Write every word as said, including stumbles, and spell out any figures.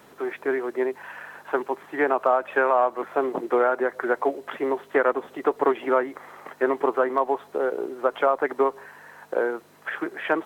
čtyři hodiny jsem poctivě natáčel a byl jsem dojat, jak s jakou upřímností a radostí to prožívají. Jenom pro zajímavost, začátek byl všem